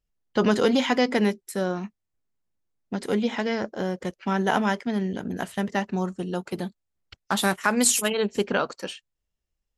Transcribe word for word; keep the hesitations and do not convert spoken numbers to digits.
طب ما تقولي حاجة كانت ما تقولي حاجة آه، كانت معلقة معاك من ال... من الأفلام بتاعت مارفل لو كده، عشان أتحمس شوية للفكرة أكتر.